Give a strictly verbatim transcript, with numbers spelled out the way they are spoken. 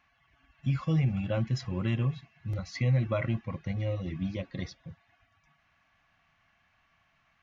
Hijo de inmigrantes obreros, nació en el barrio porteño de Villa Crespo.